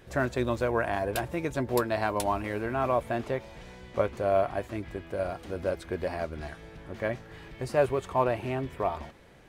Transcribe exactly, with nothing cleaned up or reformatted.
turn signals that were added. I think it's important to have them on here. They're not authentic, but uh, I think that, uh, that that's good to have in there, okay? This has what's called a hand throttle.